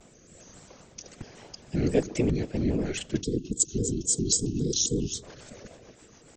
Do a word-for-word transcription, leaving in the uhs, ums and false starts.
Как ты меня понимаешь, как я подсказывать смысл моих слов?